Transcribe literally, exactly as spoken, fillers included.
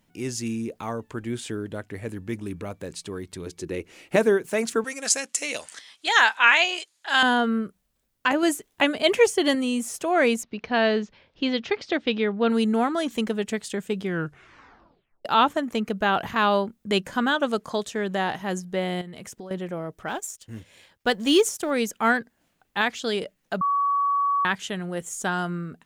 Izzy, our producer, Doctor Heather Bigley, brought that story to us today. Heather, thanks for bringing us that tale. Yeah, I um, I was I'm interested in these stories because he's a trickster figure. When we normally think of a trickster figure, we often think about how they come out of a culture that has been exploited or oppressed. Mm. But these stories aren't actually a action with some